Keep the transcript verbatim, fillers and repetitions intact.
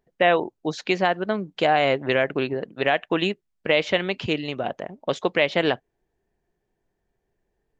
पता है उसके साथ बताऊं क्या है, विराट कोहली के साथ, विराट कोहली प्रेशर में खेल नहीं पाता है और उसको प्रेशर लगता